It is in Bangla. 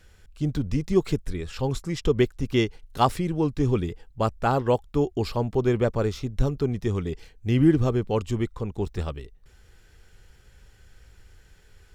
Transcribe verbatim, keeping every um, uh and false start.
কিন্তু দ্বিতীয় ক্ষেত্রে সংশ্লিষ্ট ব্যক্তিকে কাফির বলতে হলে বা তার রক্ত ও সম্পদের ব্যাপারে সিদ্ধান্ত নিতে হলে নিবিঢ়ভাবে পর্যবেক্ষণ করতে হবে